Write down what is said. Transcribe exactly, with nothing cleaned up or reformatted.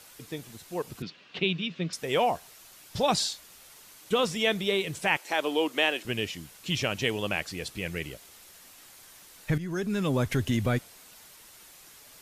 thing for the sport because K D thinks they are. Plus, does the N B A, in fact, have a load management issue? Keyshawn, J. Willimax, E S P N Radio. Have you ridden an electric e-bike?